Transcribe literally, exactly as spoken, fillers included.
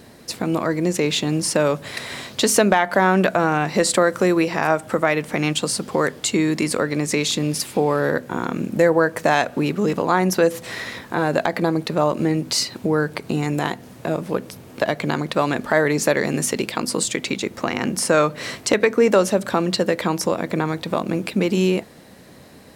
from the organization. So just some background, uh, historically we have provided financial support to these organizations for um, their work that we believe aligns with uh, the economic development work and that of what the economic development priorities that are in the City Council strategic plan. So typically those have come to the Council Economic Development Committee.